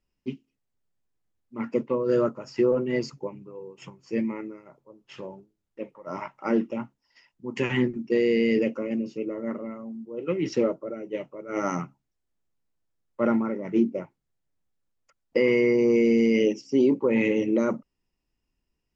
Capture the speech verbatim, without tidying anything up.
¿sí? Más que todo de vacaciones, cuando son semanas, cuando son temporadas altas. Mucha gente de acá de Venezuela agarra un vuelo y se va para allá, para, para Margarita. Eh, sí, pues la